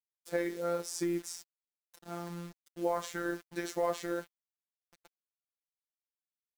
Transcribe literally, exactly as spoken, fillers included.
take uh, seats, um, washer, dishwasher.